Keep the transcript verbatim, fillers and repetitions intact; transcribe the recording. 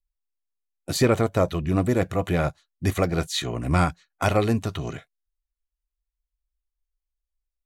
Si era trattato di una vera e propria deflagrazione, ma a rallentatore.